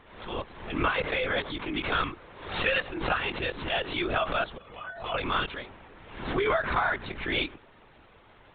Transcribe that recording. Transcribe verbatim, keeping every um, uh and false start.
And my favorite, you can become citizen scientists as you help us with water quality monitoring. We work hard to create